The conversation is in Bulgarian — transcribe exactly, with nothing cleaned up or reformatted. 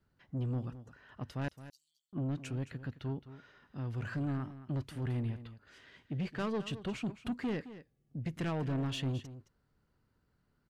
Не могат. А това е на човека като а, върха на, на творението. И бих казал, че точно тук е, би трябвало да е нашия